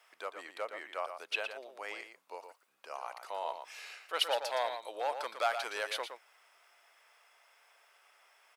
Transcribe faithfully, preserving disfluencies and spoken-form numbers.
w w w dot the gentle way book dot com. First of all, Tom, welcome back to the X-Show.